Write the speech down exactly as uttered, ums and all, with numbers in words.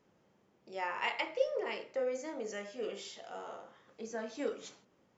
ya I I think like tourism is a huge uh is a huge